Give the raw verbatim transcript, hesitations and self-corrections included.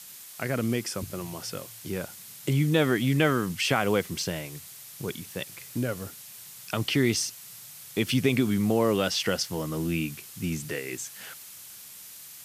I got to make something of myself. Yeah. And you've never, you've never shied away from saying what you think. Never. I'm curious if you think it would be more or less stressful in the league these days.